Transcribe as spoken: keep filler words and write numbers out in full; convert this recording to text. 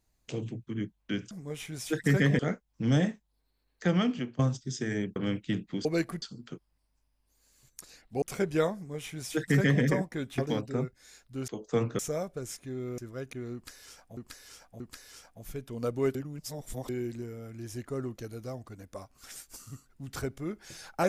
pas beaucoup de, de temps. Moi, je suis très content. Mais quand même, je pense que c'est quand même qu'il pousse Bon, bah écoute, un peu. bon, très bien. Moi, je suis très content que tu Je suis parles content. de, de Pourtant, que... ça parce que c'est vrai que en, en- en fait, on a beau être loup sans enfants, les, les écoles au Canada, on connaît pas ou très peu.